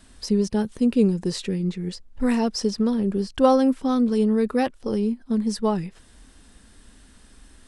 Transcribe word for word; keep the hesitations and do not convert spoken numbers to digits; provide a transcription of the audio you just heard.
He was not thinking of the strangers. Perhaps his mind was dwelling fondly and regretfully on his wife.